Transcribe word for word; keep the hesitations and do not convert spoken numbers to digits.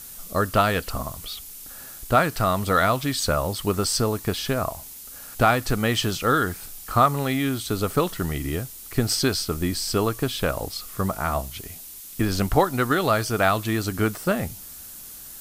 are diatoms. Diatoms are algae cells with a silica shell. Diatomaceous earth, commonly used as a filter media, consists of these silica shells from algae. It is important to realize that algae is a good thing.